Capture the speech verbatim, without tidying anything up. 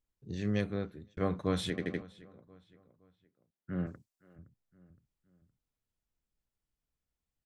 人脈だと一番詳しいか。うん。